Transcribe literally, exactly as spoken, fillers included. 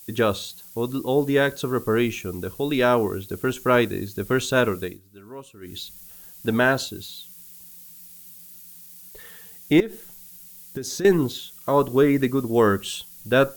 just all the, all the acts of reparation, the holy hours, the first Fridays, the first Saturdays, the rosaries, the masses. If the sins outweigh the good works, that